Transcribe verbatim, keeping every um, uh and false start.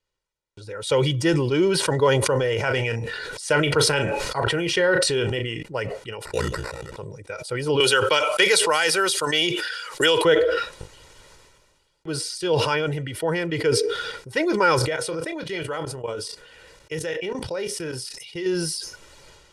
there. So he did lose from going from a having a seventy percent opportunity share to maybe like, you know, forty percent, something like that. So he's a loser. But biggest risers for me, real quick, was still high on him beforehand, because the thing with Myles Gaskin, so the thing with James Robinson was, is that in places his